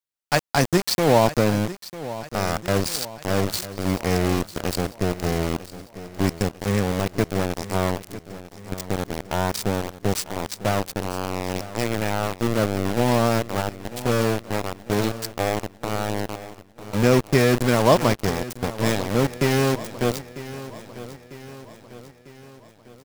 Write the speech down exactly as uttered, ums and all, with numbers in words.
I, I think so often, uh, as as we age, as our kids age, we think, man, when my kids are in the house, it's going to be awesome. This my spouse and I, hanging out, doing whatever we want, riding the trail, going on dates all the time. No kids. I mean, I love my kids, but man, no kids. Just